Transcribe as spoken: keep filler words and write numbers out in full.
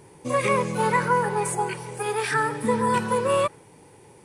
तेरे हाथ में अपने